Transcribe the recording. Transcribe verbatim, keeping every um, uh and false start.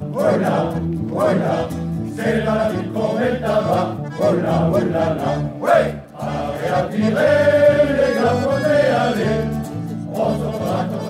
Hola, hola, c'est la ville qu'on met là-bas. Hola, hola, là, ouais. Allez, attirez les gars, faut y aller. On s'en va.